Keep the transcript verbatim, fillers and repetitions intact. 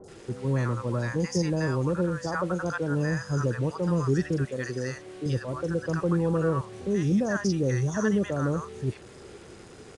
இப்பவும் வேணாம் போல. ரேஷன்ல ஓனரும் சாப்பாடு காட்டுறாங்க. அங்க மொத்தமா வெறிச்சோடி கிடக்குது. இங்க பார்த்த அந்த கம்பெனி ஓனரும், ஏய் என்ன ஆச்சுங்க, யாருமே காணோம்.